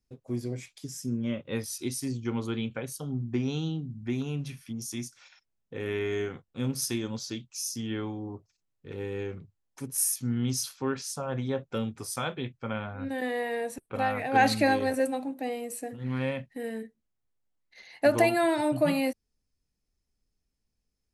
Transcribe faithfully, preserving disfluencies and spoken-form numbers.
coisa, eu acho que sim, é, é- esses idiomas orientais são bem, bem difíceis. É, eu não sei, eu não sei que se eu é, putz, me esforçaria tanto, sabe? Para Né, para será- eu acho que aprender. algumas vezes não compensa. Não é É. Eu igual. tenho um Uhum. conhecido